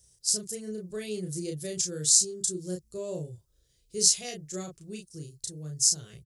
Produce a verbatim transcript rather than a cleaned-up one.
Something in the brain of the adventurer seemed to let go. His head dropped weakly to one side.